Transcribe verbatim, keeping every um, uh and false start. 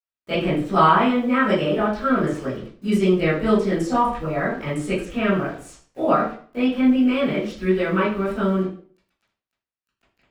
They can fly and navigate autonomously using their built-in software and six cameras, or they can be managed through their microphone